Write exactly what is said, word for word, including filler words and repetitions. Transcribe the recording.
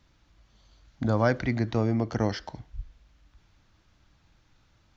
давай приготовим окрошку